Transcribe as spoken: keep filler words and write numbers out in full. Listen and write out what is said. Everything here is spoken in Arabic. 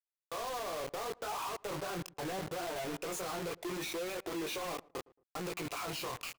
اه تقعد بقى حضر بقى امتحانات بقى، يعني انت مثلا عندك كل شويه كل شهر عندك امتحان شهر،